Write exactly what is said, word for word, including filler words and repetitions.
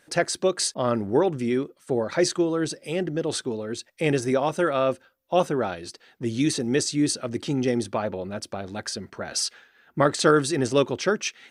textbooks on worldview for high schoolers and middle schoolers, and is the author of Authorized: The Use and Misuse of the King James Bible, and that's by Lexham Press. Mark serves in his local church